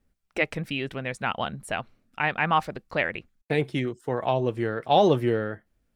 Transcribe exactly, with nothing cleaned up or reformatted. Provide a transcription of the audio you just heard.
get confused when there's not one. So I'm I'm all for the clarity. Thank you for all of your all of your